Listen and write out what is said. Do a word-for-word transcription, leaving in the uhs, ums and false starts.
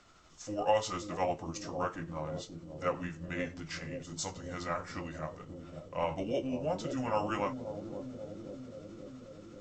for us as developers to recognize that we've made the change, that something has actually happened. Uh, but what we'll want to do in our real